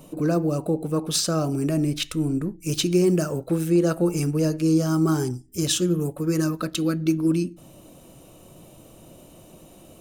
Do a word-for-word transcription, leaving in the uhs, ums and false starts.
kulabwako okuva ku ssaawa mwenda n'ekitundu ekigenda okuviirako embuyaga ey'amaanyi esuubirwa okubeera wakati wa diguli